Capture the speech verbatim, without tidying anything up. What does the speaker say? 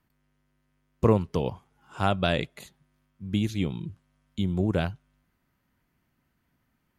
Pronto, Habaek, Birrium y Mura